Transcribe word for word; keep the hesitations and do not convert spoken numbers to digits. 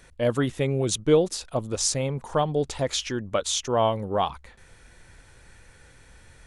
Everything was built of the same crumble-textured but strong rock.